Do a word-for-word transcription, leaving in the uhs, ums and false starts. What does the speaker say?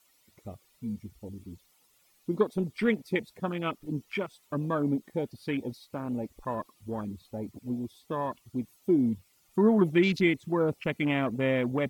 cup, huge apologies. We've got some drink tips coming up in just a moment, courtesy of Stanlake Park Wine Estate. But we will start with food. For all of these, it's worth checking out their website.